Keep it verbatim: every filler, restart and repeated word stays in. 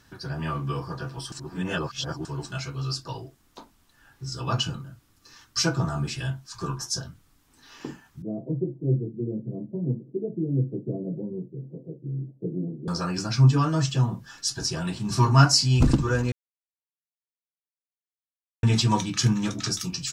które miałyby ochotę posłuchać wymiarach utworów naszego zespołu. Zobaczymy. Przekonamy się wkrótce. Dla osób, które zdecydują się nam pomóc, przygotujemy specjalne bonusy w postaci szczegółów związanych z naszą działalnością, specjalnych informacji, które nie będziecie mogli czynnie uczestniczyć